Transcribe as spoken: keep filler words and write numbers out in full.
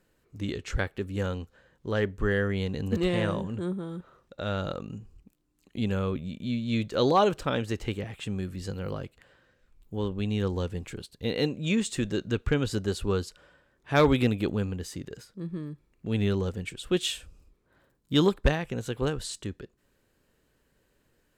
the attractive young librarian in the yeah, town. Uh-huh. Um, you know, you, you a lot of times they take action movies and they're like, well, we need a love interest. And, and used to, the, the premise of this was, how are we going to get women to see this? Mm-hmm. We need a love interest, which you look back and it's like, well, that was stupid.